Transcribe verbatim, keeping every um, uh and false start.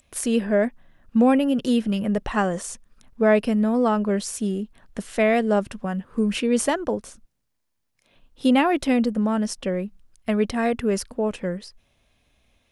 see her morning and evening in the palace, where I can no longer see the fair loved one whom she resembles." He now returned to the monastery and retired to his quarters.